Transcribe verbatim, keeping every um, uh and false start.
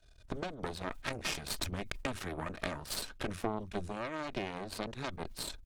The members are anxious to make everyone else conform to their ideas and habits.